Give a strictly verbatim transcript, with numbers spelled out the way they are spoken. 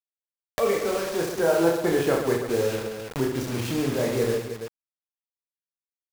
Okay, so let's just uh, let's finish up with the with this machines idea that